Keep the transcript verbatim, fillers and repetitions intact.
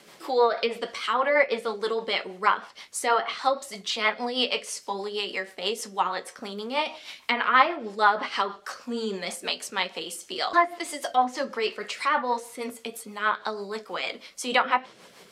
Cool is the powder is a little bit rough, so it helps gently exfoliate your face while it's cleaning it, and I love how clean this makes my face feel. Plus, this is also great for travel since it's not a liquid, so you don't have